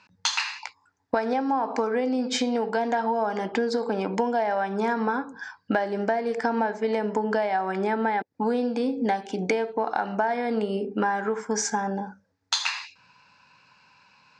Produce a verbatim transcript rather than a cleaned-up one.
Wanyama wa porini nchini Uganda huwa wanatunzwa kwenye mbuga ya wanyama mbalimbali kama vile mbuga ya wanyama ya Bwindi na Kidepo ambayo ni maarufu sana.